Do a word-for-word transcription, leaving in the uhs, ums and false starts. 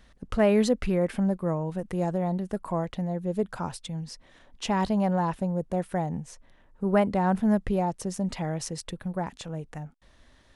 The players appeared from the grove at the other end of the court in their vivid costumes, chatting and laughing with their friends, who went down from the piazzas and terraces to congratulate them.